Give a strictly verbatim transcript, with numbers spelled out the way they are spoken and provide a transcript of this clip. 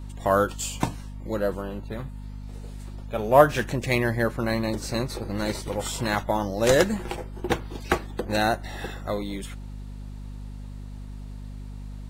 parts, whatever into. Got a larger container here for ninety-nine cents with a nice little snap-on lid that I will use